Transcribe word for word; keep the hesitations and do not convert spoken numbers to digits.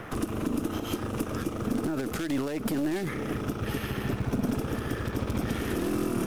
Another pretty lake in there.